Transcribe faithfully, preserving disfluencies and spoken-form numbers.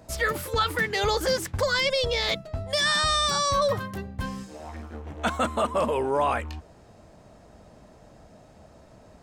Mister Fluffernoodles is climbing it! No! Oh, right.